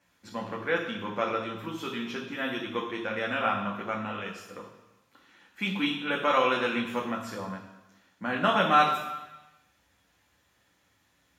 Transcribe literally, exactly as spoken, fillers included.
Il procreativo parla di un flusso di un centinaio di coppie italiane l'anno che vanno all'estero. Fin qui le parole dell'informazione. Ma il nove marzo